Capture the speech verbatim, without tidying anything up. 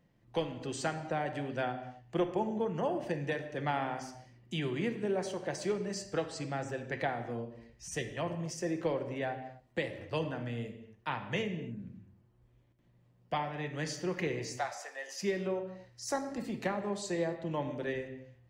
Con tu santa ayuda, propongo no ofenderte más y huir de las ocasiones próximas del pecado. Señor misericordia, perdóname. Amén. Padre nuestro que estás en el cielo, santificado sea tu nombre.